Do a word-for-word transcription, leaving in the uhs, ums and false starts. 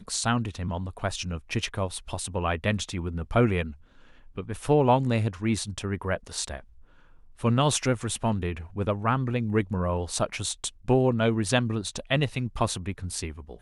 sounded him on the question of Chichikov's possible identity with Napoleon, but before long they had reason to regret the step, for Nozdrev responded with a rambling rigmarole such as bore no resemblance to anything possibly conceivable.